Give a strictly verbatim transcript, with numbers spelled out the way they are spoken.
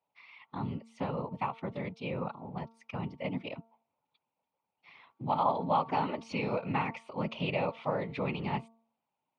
Um, so without further ado, let's go into the interview. Well, welcome to Max Lucado for joining us.